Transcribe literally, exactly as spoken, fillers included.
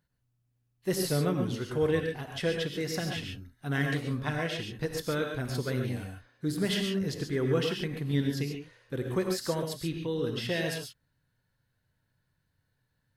This sermon was recorded at Church of the Ascension, an Anglican parish in Pittsburgh, Pennsylvania, whose mission is to be a worshipping community that equips God's people and shares